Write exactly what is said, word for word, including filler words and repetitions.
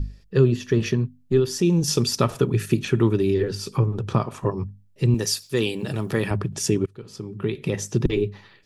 illustration. You'll have seen some stuff that we've featured over the years on the platform in this vein, and I'm very happy to say we've got some great guests today